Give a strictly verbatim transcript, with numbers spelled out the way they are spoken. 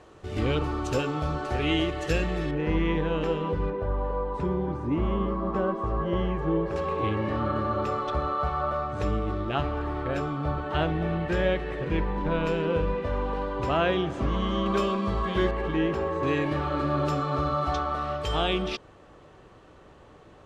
Hirten treten näher, zu sehen das Jesuskind. Sie lachen an der Krippe, weil sie nun glücklich sind. Ein